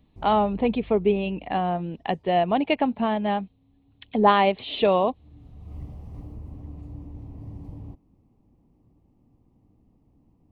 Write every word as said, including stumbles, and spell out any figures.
Um, thank you for being um, at the Monica Campana live show.